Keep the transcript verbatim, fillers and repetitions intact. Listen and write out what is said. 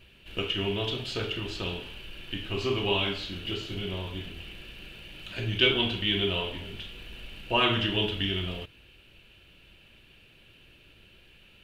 But you'll not upset yourself, because otherwise you're just in an argument. And you don't want to be in an argument. Why would you want to be in an argument?